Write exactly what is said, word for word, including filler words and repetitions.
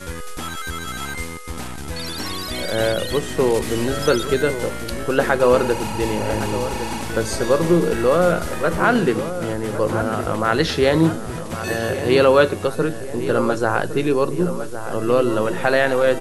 آه بصوا بالنسبة لكده كل حاجة واردة في الدنيا يعني، بس برضو اللي هو بتعلم يعني معلش يعني. آه هي لو وقعت اتكسرت، انت لما زعقت لي برضو اللي هو لو الحالة يعني وقعت